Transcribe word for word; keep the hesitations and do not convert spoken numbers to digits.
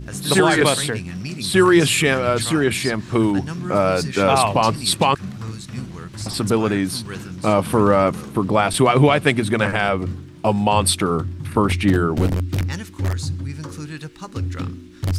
Blockbuster. Serious, sham uh, serious shampoo uh, uh, spon spon possibilities uh, for uh, for Glass, who I, who I think is going to have a monster first year with. And of course, we've included a public drum.